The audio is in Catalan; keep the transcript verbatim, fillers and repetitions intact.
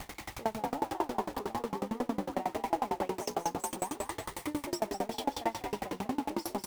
La Democràtica del País Valencià diu que s'atreveix a traspassar